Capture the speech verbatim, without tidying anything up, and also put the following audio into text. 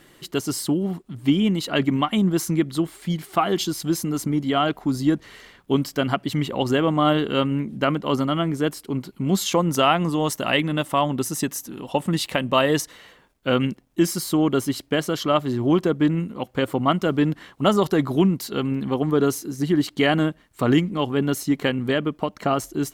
dass es so wenig Allgemeinwissen gibt, so viel falsches Wissen, das medial kursiert. Und dann habe ich mich auch selber mal ähm, damit auseinandergesetzt und muss schon sagen, so aus der eigenen Erfahrung, das ist jetzt hoffentlich kein Bias, ähm, ist es so, dass ich besser schlafe, erholter bin, auch performanter bin. Und das ist auch der Grund, ähm, warum wir das sicherlich gerne verlinken, auch wenn das hier kein Werbepodcast ist.